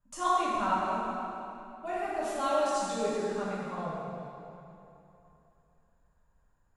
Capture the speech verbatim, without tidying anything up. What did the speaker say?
Tell me, Papa, what have the flowers to do with your coming home?